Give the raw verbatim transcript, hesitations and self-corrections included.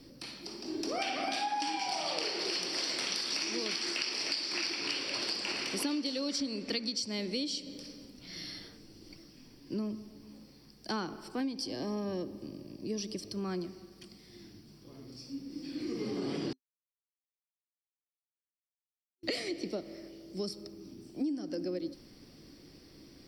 Вот. На самом деле очень трагичная вещь. Ну, а, в память о «Ежике в тумане». Типа, восп, не надо говорить.